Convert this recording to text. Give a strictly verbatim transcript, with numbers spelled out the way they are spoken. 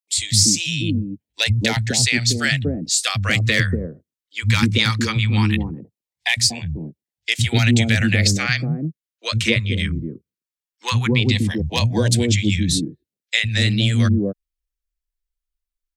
to see, like Doctor Sam's friend, stop right there. You got the outcome you wanted. Excellent. If you want to do better next time, what can you do? What would be different? What words would you use? And then you are